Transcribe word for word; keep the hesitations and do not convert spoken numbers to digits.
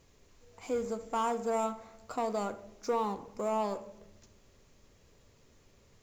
His father called John Brown.